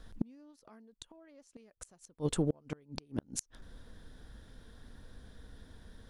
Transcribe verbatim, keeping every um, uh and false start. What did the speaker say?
Mules are notoriously accessible to wandering demons.